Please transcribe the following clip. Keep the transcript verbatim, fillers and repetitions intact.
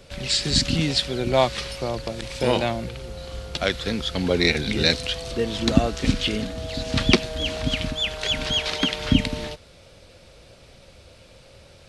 It's his keys for the lock, Prabhupada. He fell oh. down. I think somebody has yes. left. There is lock and chain.